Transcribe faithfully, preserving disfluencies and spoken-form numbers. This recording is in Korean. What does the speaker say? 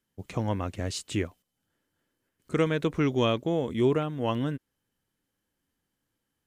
경험하게 하시지요. 그럼에도 불구하고 요람 왕은